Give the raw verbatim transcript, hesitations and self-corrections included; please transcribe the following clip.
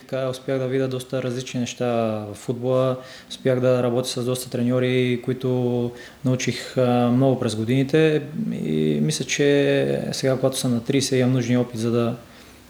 Така успях да видя доста различни неща в футбола, успях да работя с доста треньори, които научих много през годините и мисля, че сега, когато съм на трийсет, имам нужния опит, за да